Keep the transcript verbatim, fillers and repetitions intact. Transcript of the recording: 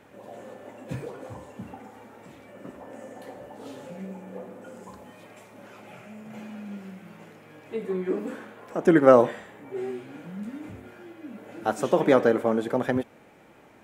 Ik doe hem, jongen. Natuurlijk wel. Ja, het staat toch op jouw telefoon, dus ik kan er geen mis...